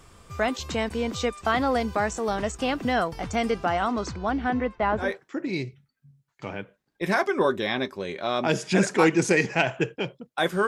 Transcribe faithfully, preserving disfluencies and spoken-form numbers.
French Championship final in Barcelona's Camp Nou, attended by almost one hundred thousand. Pretty... Go ahead. It happened organically. Um, I was just going I, to say that. I've heard